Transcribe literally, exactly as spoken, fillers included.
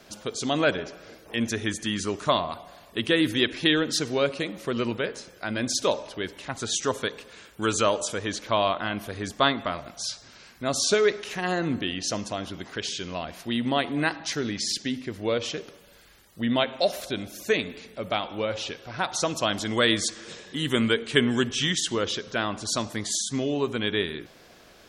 put some unleaded into his diesel car. It gave the appearance of working for a little bit and then stopped, with catastrophic results for his car and for his bank balance. Now, so it can be sometimes with the Christian life. We might naturally speak of worship. We might often think about worship, perhaps sometimes in ways even that can reduce worship down to something smaller than it is.